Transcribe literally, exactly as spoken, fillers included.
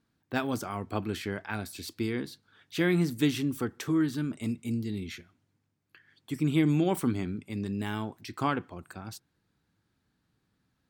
That was our publisher, Alistair Spears, sharing his vision for tourism in Indonesia. You can hear more from him in the Now Jakarta podcast.